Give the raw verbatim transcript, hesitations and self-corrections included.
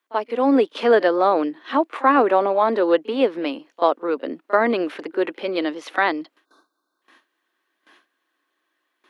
If I could only kill it alone, how proud Onawandah would be of me, thought Reuben, burning for the good opinion of his friend.